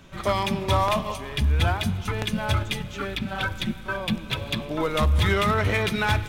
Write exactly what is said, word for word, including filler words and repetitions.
Congo, dreadlock, dread naughty, dread naughty Congo. Well, up your head, not